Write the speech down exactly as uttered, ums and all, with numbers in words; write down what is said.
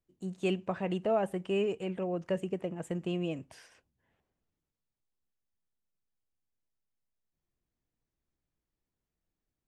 y que el pajarito hace que el robot casi que tenga sentimientos.